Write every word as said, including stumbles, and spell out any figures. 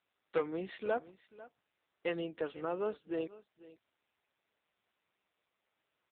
Tomislav en internados de